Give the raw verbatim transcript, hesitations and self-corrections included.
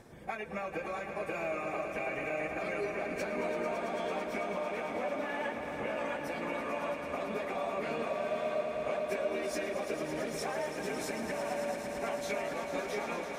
And it melted like butter. Tiny day, we'll run and we'll run like somebody and we're mad. We'll run and we'll run from the gorilla until we see what is inside the juicing guy. And shake off the channel.